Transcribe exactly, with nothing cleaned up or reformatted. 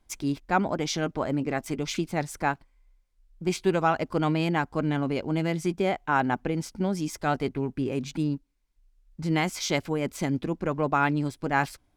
kam odešel po emigraci do Švýcarska. Vystudoval ekonomii na Cornellově univerzitě a na Princetonu získal titul P H D. Dnes šéfuje Centru pro globální hospodářskou